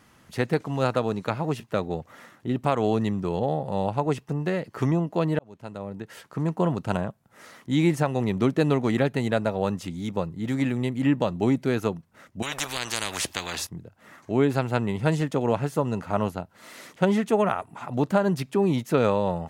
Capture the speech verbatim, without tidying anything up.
재택근무 하다 보니까 하고 싶다고 일팔오오 님도 어, 하고 싶은데 금융권이라 못한다고 하는데 금융권은 못하나요? 이일삼공 님 놀 땐 놀고 일할 땐 일한다가 원칙 이 번 이육일육 님 일 번 모히또에서 몰디브 한잔하고 싶다고 하셨습니다. 오일삼삼 님 현실적으로 할 수 없는 간호사. 현실적으로 못하는 직종이 있어요.